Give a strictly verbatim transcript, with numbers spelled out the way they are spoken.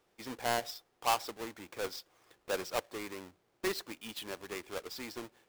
season pass, possibly, because that is updating basically each and every day throughout the season.